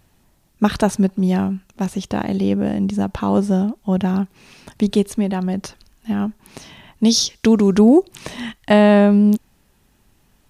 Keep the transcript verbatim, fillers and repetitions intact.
macht das mit mir, was ich da erlebe in dieser Pause, oder wie geht's mir damit? Ja, nicht du, du, du. Ähm,